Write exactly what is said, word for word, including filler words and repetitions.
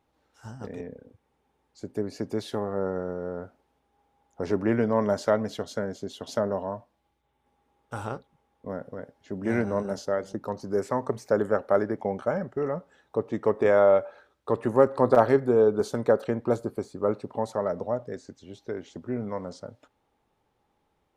Ah, ok. Et c'était, c'était sur, euh, enfin, j'ai oublié le nom de la salle, mais sur Saint, c'est sur Saint-Laurent. Ah, ah. Ouais, ouais. J'ai oublié le nom de la Euh, salle. C'est quand tu descends, comme si tu allais vers Palais des Congrès, un peu, là. Quand tu, quand t'es à- quand tu vois, quand tu arrives de, de Sainte-Catherine, place de festival, tu prends sur la droite et c'était juste, euh, je sais plus le nom de la salle.